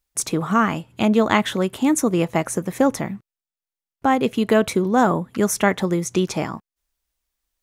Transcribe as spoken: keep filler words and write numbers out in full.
It's too high, and you'll actually cancel the effects of the filter. But if you go too low, you'll start to lose detail.